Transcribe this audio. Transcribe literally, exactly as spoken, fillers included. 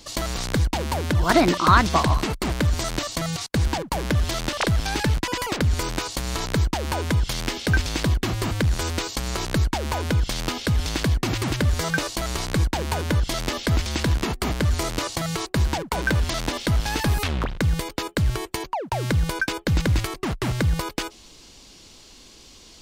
What an oddball.